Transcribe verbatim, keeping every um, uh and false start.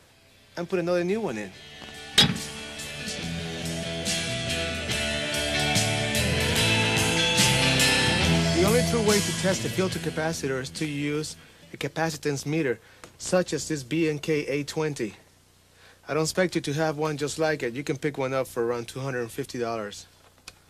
and put another new one in. The only true way to test a filter capacitor is to use a capacitance meter, such as this B N K A twenty. I don't expect you to have one just like it. You can pick one up for around two hundred fifty dollars.